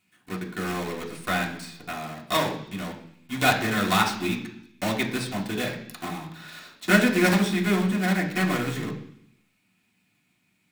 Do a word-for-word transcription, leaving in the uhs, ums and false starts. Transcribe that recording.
with a girl or with a friend, uh, oh, you know, you got dinner last week, I'll get this one today. 아, 지난주에 네가 샀으니까 이번 주에 내가 낼게 뭐 이런 식으로.